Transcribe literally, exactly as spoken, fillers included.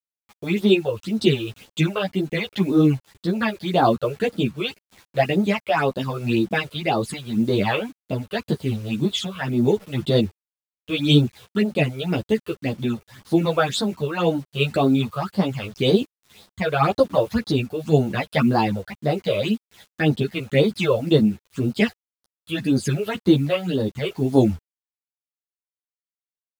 Ủy viên Bộ Chính trị, trưởng ban Kinh tế Trung ương, trưởng ban chỉ đạo tổng kết nghị quyết đã đánh giá cao tại hội nghị ban chỉ đạo xây dựng đề án tổng kết thực hiện nghị quyết số hai mươi mốt nêu trên. Tuy nhiên, bên cạnh những mặt tích cực đạt được, vùng đồng bằng sông Cửu Long hiện còn nhiều khó khăn hạn chế. Theo đó, tốc độ phát triển của vùng đã chậm lại một cách đáng kể, tăng trưởng kinh tế chưa ổn định, vững chắc, chưa tương xứng với tiềm năng lợi thế của vùng.